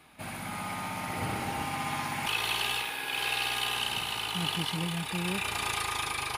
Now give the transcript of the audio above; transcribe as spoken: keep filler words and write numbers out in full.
आगे चले जाते हुए